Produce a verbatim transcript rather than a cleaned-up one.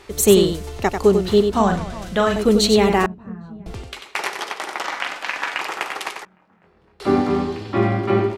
สิบสี่กับคุณพีทพลโดยคุณชยาดา